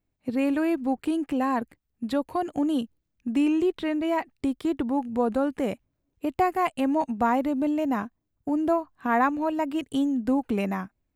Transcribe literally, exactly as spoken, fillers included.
Railway booking clerk ᱡᱚᱠᱷᱚᱱ ᱩᱱᱤ Delhi train ᱨᱮᱭᱟᱜ ᱴᱤᱠᱤᱴ ᱵᱩᱠ ᱵᱚᱫᱚᱞᱛᱮ ᱮᱴᱟᱜᱟᱜ ᱮᱢᱚᱜ ᱵᱟᱭ ᱨᱮᱵᱮᱱ ᱞᱮᱱᱟ ᱩᱱᱫᱚ ᱦᱟᱲᱟᱢ ᱦᱚᱲ ᱞᱟᱹᱜᱤᱫ ᱤᱧ ᱫᱩᱠ ᱞᱮᱱᱟ ᱾